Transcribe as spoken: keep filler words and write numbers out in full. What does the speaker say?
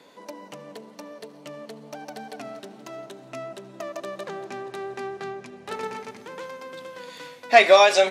Hey guys, I'm